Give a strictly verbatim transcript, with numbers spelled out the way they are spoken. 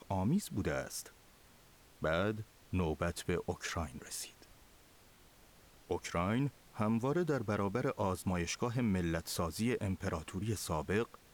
آمیز بوده است. بعد نوبت به اوکراین رسید. اوکراین همواره در برابر آزمایشگاه ملتسازی امپراتوری سابق